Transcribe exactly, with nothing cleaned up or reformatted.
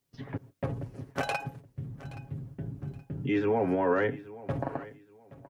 Use one more, right? Use one more, right? Use one more.